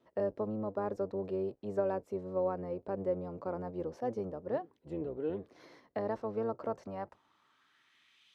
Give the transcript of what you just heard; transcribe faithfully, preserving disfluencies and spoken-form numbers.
pomimo bardzo długiej izolacji wywołanej pandemią koronawirusa. Dzień dobry. Dzień dobry. Rafał wielokrotnie